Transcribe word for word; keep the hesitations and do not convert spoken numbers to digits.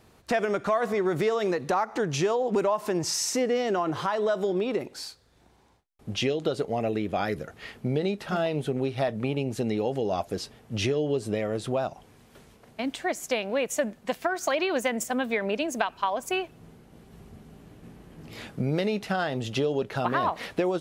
Kevin McCarthy revealing that Doctor Jill would often sit in on high-level meetings. Jill doesn't want to leave either. Many times when we had meetings in the Oval Office, Jill was there as well. Interesting. Wait, so the First Lady was in some of your meetings about policy? Many times Jill would come wow. in. There was